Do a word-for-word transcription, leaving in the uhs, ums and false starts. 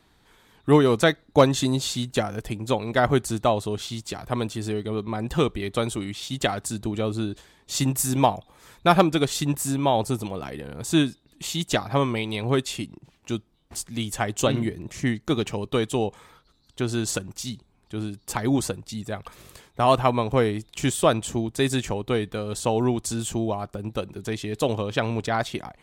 如果有在关心西甲的听众，应该会知道说西甲他们其实有一个蛮特别专属于西甲的制度，叫做薪资帽。那他们这个薪资帽是怎么来的呢？是西甲他们每年会请就理财专员去各个球队做就是审计，就是财务审计这样，然后他们会去算出这支球队的收入支出啊等等的这些综合项目加起来，